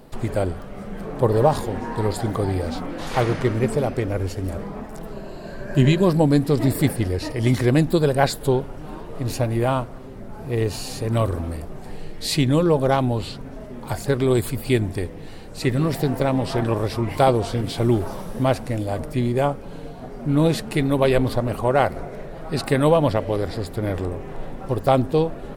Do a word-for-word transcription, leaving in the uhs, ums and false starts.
Hospital, por debajo de los cinco días, algo que merece la pena reseñar. Vivimos momentos difíciles, el incremento del gasto en sanidad es enorme. Si no logramos hacerlo eficiente, si no nos centramos en los resultados en salud más que en la actividad, no es que no vayamos a mejorar, es que no vamos a poder sostenerlo. Por tanto,